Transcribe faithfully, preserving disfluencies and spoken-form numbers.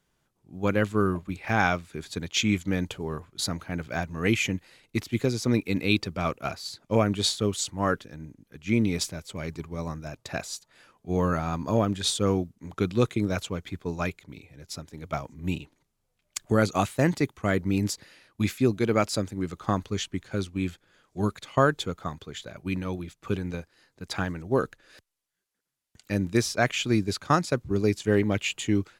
whatever we have, if it's an achievement or some kind of admiration, it's because of something innate about us. Oh, I'm just so smart and a genius. That's why I did well on that test. Or, um, oh, I'm just so good looking. That's why people like me. And it's something about me. Whereas authentic pride means we feel good about something we've accomplished because we've worked hard to accomplish that. We know we've put in the, the time and work. And this actually, this concept relates very much to